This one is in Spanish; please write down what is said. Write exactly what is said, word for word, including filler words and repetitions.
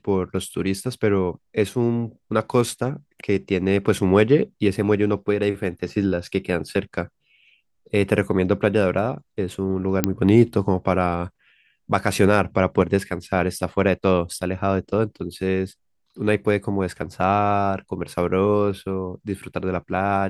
por los turistas, pero es un, una costa que tiene pues un muelle y ese muelle uno puede ir a diferentes islas que quedan cerca. Eh, te recomiendo Playa Dorada, es un lugar muy bonito como para vacacionar, para poder descansar, está fuera de todo, está alejado de todo, entonces uno ahí puede como descansar, comer sabroso, disfrutar de la playa